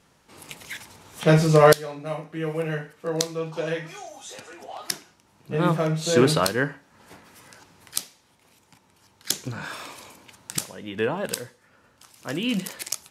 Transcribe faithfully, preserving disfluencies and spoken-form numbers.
Chances are you'll not be a winner for one of those bags. Anytime soon. Suicider. Not what I needed either. I need